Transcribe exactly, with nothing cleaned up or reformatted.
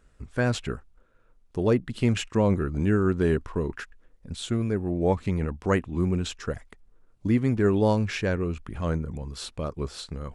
and faster. The light became stronger the nearer they approached, and soon they were walking in a bright, luminous track, leaving their long shadows behind them on the spotless snow.